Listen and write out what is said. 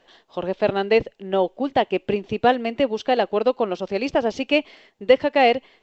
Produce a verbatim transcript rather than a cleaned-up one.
Jorge Fernández no oculta que principalmente busca el acuerdo con los socialistas, así que deja caer